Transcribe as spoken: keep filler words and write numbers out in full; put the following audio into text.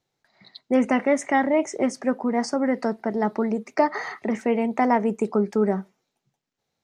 Des d'aquests càrrecs es preocupà sobretot per la política referent a la viticultura.